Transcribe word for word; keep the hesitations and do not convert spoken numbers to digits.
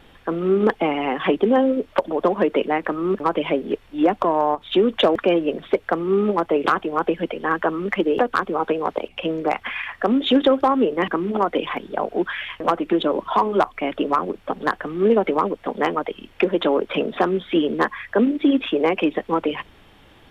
咁誒係點樣服務到佢哋咧？咁我哋係以一個小組嘅形式，咁我哋打電話俾佢哋啦，咁佢哋都打電話俾我哋傾嘅。咁小組方面咧，咁我哋係有我哋叫做康樂嘅電話活動啦。咁呢個電話活動咧，我哋叫佢做情深線啦。咁之前咧，其實我哋